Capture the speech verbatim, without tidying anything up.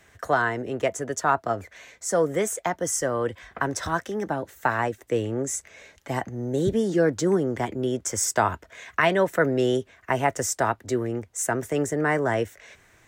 climb and get to the top of. So this episode, I'm talking about five things that maybe you're doing that need to stop. I know for me, I had to stop doing some things in my life